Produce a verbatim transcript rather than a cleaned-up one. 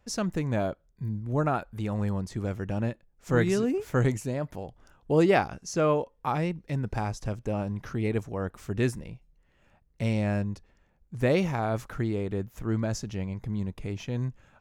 Something that we're not the only ones who've ever done it. For really? Ex- for example, well, yeah. So I, in the past, have done creative work for Disney, and they have created through messaging and communication